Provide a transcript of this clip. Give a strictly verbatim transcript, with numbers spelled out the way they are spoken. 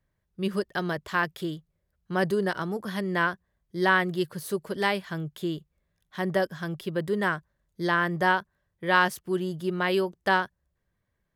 ꯃꯤꯍꯨꯠ ꯑꯃ ꯊꯥꯈꯤ, ꯃꯗꯨꯅ ꯑꯃꯨꯛ ꯍꯟꯅ ꯂꯥꯟꯒꯤ ꯈꯨꯠꯁꯨ ꯈꯨꯠꯂꯥꯏ ꯍꯪꯈꯤ, ꯍꯟꯗꯛ ꯍꯪꯈꯤꯕꯗꯨꯅ ꯂꯥꯟꯗ ꯔꯥꯖꯄꯨꯔꯤꯒꯤ ꯃꯥꯢꯌꯣꯛꯇ